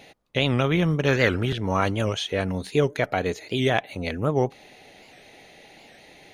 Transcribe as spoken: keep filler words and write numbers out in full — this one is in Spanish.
En noviembre del mismo año se anunció que aparecería en el nuevo